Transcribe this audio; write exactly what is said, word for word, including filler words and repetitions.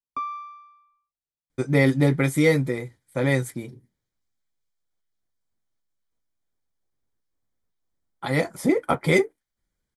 Del, del presidente Zelensky. ¿Allá? ¿Sí? ¿A qué?